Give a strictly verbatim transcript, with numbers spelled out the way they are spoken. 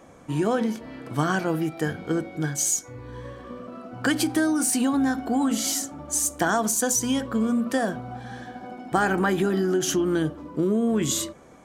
Iol varovite ătnas. Căci tălăs iona cuj stav să se cântă, parma iol lășună uj